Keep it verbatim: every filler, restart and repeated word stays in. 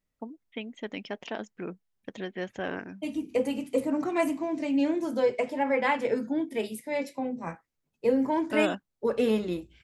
Como assim? Você tem que ir atrás, Bru, pra trazer essa. Tem que- Eu tenho que, é que eu nunca mais encontrei nenhum dos dois. É que, na verdade, eu encontrei, isso que eu ia te contar. Eu encontrei Ah, o- ele.